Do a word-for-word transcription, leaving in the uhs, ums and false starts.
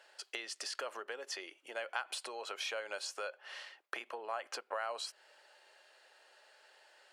is discoverability. You know, app stores have shown us that people like to browse